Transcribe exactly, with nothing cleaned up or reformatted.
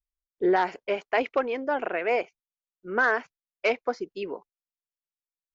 Las estáis poniendo al revés. Más es positivo.